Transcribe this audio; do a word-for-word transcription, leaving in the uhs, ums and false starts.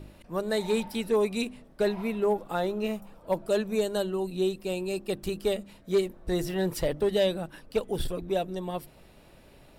वरना यही चीज़ होगी, कल भी लोग आएंगे और कल भी है ना लोग यही कहेंगे कि ठीक है ये प्रेसिडेंट सेट हो जाएगा, क्या उस वक्त भी आपने माफ़